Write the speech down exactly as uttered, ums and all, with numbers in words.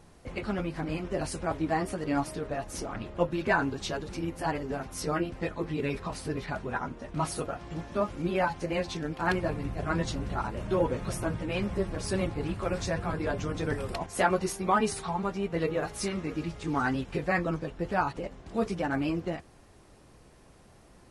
economicamente la sopravvivenza delle nostre operazioni, obbligandoci ad utilizzare le donazioni per coprire il costo del carburante, ma soprattutto mira a tenerci lontani dal Mediterraneo centrale, dove costantemente persone in pericolo cercano di raggiungere l'Europa. Siamo testimoni scomodi delle violazioni dei diritti umani che vengono perpetrate quotidianamente